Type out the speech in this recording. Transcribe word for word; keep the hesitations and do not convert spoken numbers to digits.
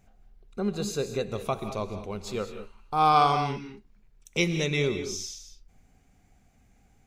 Let me just uh, get the fucking talking points here. Um, in the news.